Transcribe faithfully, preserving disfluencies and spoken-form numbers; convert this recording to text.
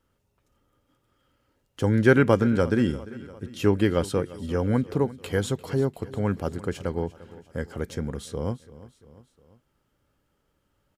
정죄를 받은 자들이 지옥에 가서 영원토록 계속하여 고통을 받을 것이라고 가르침으로써